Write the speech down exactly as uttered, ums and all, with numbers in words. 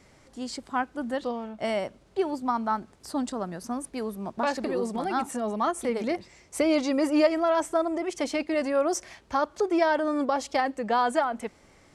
Yaşı farklıdır. Doğru. Ee, bir uzmandan sonuç alamıyorsanız bir uzman, başka, başka bir, bir uzmana, uzmana gitsin o zaman sevgili gidebilir. Seyircimiz. İyi yayınlar Aslı Hanım demiş. Teşekkür ediyoruz. Tatlı diyarının başkenti Gaziantep